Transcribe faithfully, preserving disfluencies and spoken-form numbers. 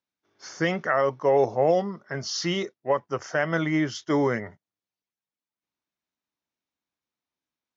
Think I'll go home and see what the family's doing.